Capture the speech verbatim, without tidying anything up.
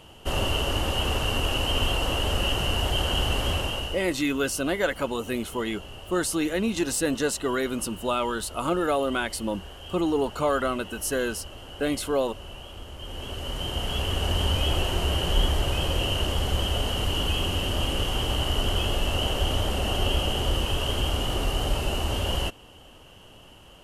Angie, listen, I got a couple of things for you. Firstly, I need you to send Jessica Raven some flowers, one hundred dollars maximum. Put a little card on it that says, thanks for all the...